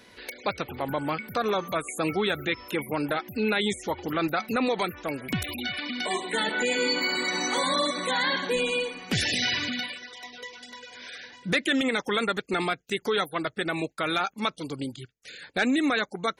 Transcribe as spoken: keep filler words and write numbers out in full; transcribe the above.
Patatbamba talaba sangu ya deke vonda na yiswa kulanda na mobantangu. Okapi, Okapi. Beke mingi na kulanda bet na matiko ya vonda pena mukala matondo mingi. Na nima ya kubaka